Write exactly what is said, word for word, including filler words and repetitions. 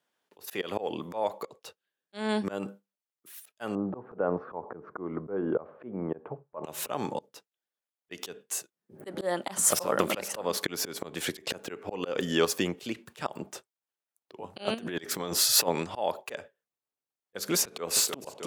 åt fel håll bakåt. Mm. Men ändå för den saken skulle böja fingertopparna framåt. Vilket det blir en S-form. Alltså, de flesta liksom. av oss skulle se ut som att vi försökte klättra upp, hålla i oss vid en klippkant. Då. Mm. Att det blir liksom en sån hake. Jag skulle sätta oss stå